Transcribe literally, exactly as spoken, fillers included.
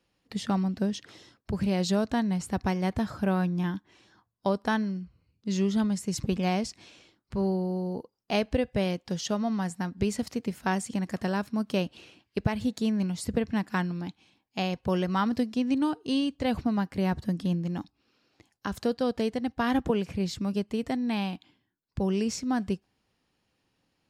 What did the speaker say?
του σώματος που χρειαζόταν στα παλιά τα χρόνια όταν ζούσαμε στις σπηλιές, που έπρεπε το σώμα μας να μπει σε αυτή τη φάση για να καταλάβουμε ok, υπάρχει κίνδυνος, τι πρέπει να κάνουμε, ε, πολεμάμε τον κίνδυνο ή τρέχουμε μακριά από τον κίνδυνο. Αυτό τότε ήταν πάρα πολύ χρήσιμο γιατί ήταν ε, πολύ σημαντικό